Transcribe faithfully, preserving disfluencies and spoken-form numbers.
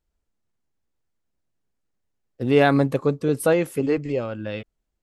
ليه يا عم، انت كنت بتصيف في ليبيا ولا ايه؟